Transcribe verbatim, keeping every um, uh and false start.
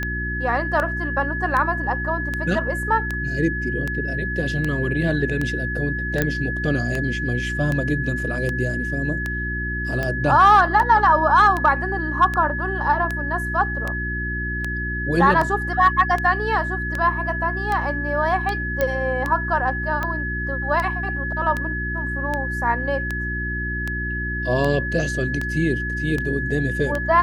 يعني انت رحت للبنوته اللي عملت الاكونت الفكره لا، باسمك؟ قريبتي، رحت لقريبتي عشان اوريها اللي ده مش الاكونت بتاعي، مش مقتنعه، هي مش مش فاهمه جدا في الحاجات دي يعني، فاهمه على قدها. اه لا لا لا، واه وبعدين الهاكر دول قرفوا الناس فتره. لا والا انا شفت بقى حاجه تانية، شفت بقى حاجه تانية ان واحد آه، هكر اكونت واحد وطلب منهم فلوس على النت. اه بتحصل دي كتير كتير، ده قدامي فعلا. وده